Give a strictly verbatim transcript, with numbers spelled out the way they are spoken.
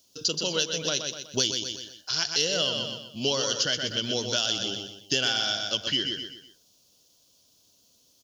to the point where I think like, wait, I am more attractive and more valuable than I appear.